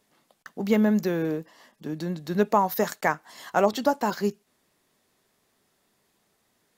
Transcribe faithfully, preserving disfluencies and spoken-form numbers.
ou bien même de, de, de, de ne pas en faire cas. Alors tu dois t'arrêter